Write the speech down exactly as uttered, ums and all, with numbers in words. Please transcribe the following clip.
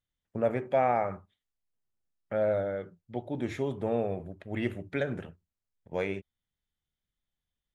Vous n'avez pas euh, beaucoup de choses dont vous pourriez vous plaindre. Vous voyez?